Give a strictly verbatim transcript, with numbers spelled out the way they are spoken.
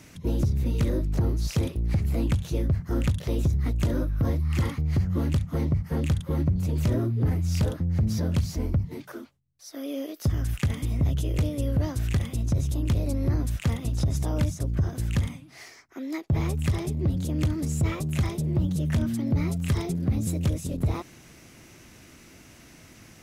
Needs for you, don't say thank you. Oh please, I do what I want when I'm wanting to. My soul, so cynical. So you're a tough guy, like you're really rough guy. Just can't get enough guy, just always so puff guy. I'm that bad type, make your mama sad type, make your girlfriend mad type, might seduce your dad.